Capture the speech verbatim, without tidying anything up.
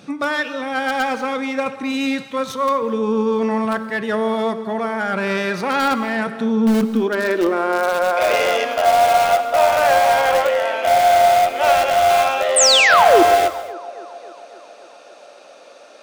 Bella sa vita triste e solo, non la querio colare, esame a torturella.